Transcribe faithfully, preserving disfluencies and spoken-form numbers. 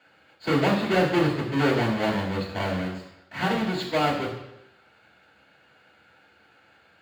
So once you guys give us the zero one one on those tolerance, how do you describe what